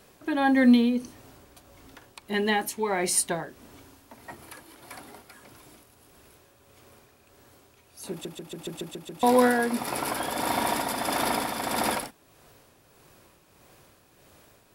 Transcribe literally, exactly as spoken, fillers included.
it underneath, and that's where I start. So forward.